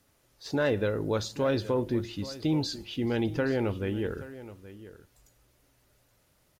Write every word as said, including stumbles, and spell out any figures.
Snyder was twice voted his team's Humanitarian of the Year.